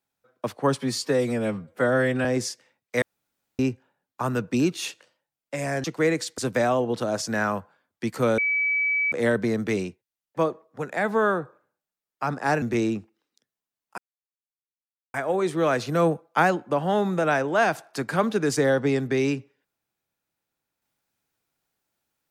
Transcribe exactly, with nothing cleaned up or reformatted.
of course, be staying in a very nice area on the beach. And it's a great experience available to us now because of Airbnb. But whenever I'm at an Airbnb, I always realize, you know, I the home that I left to come to this Airbnb